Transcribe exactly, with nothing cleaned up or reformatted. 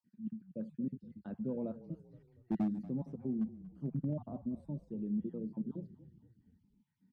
passionné qui adore l'artiste. Et justement, c'est là où, pour moi, à mon sens, il y a les meilleures ambiances.